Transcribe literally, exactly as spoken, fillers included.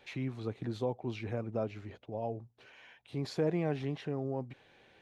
ativos, aqueles óculos de realidade virtual, que inserem a gente em um ambiente